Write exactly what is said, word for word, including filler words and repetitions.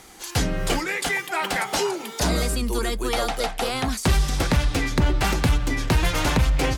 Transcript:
Dale cintura y cuidado te quemas.